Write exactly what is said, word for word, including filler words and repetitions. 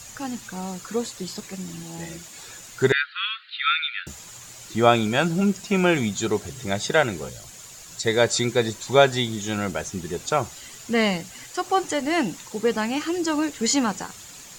하니까 그럴 수도 있었겠네요. 네. 그래서 기왕이면 기왕이면 홈팀을 위주로 베팅하시라는 거예요. 제가 지금까지 두 가지 기준을 말씀드렸죠? 네. 첫 번째는 고배당의 함정을 조심하자.